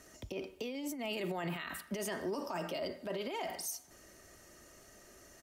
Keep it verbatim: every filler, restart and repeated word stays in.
It is negative one half. It doesn't look like it, but it is.